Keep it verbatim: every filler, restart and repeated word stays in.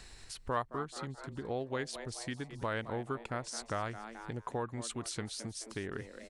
Proper seems to be always preceded by an overcast sky, in accordance with Simpson's theory.